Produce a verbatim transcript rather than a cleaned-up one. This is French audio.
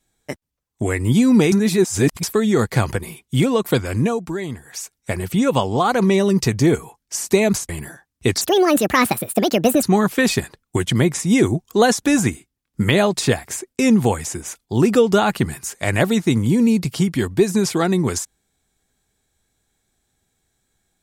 When you make decisions for your company, you look for the no-brainers. And if you have a lot of mailing to do, Stamps-Brainer. It streamlines your processes to make your business more efficient, which makes you less busy. Mail checks, invoices, legal documents, and everything you need to keep your business running with